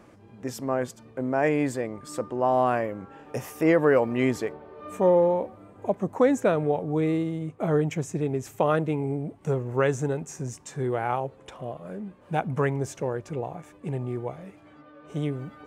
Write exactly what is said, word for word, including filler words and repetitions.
This most amazing, sublime, ethereal music. For Opera Queensland, what we are interested in is finding the resonances to our time that bring the story to life in a new way. He